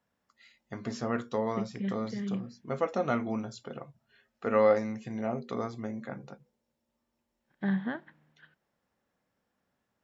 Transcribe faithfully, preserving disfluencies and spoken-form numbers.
Empecé a ver todas y todas y todas. Me faltan algunas, pero, pero en general todas me encantan. Ajá.